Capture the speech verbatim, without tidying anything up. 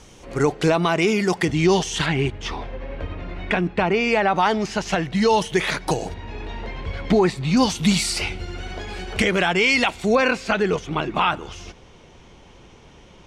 Proclamaré lo que Dios ha hecho. Cantaré alabanzas al Dios de Jacob. Pues Dios dice, quebraré la fuerza de los malvados